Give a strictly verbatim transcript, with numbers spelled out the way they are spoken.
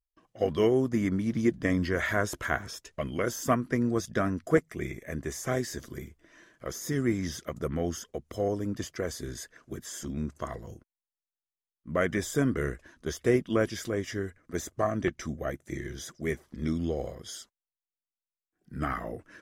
Although the immediate danger has passed, unless something was done quickly and decisively, a series of the most appalling distresses would soon follow. By December, the state legislature responded to white fears with new laws. Now,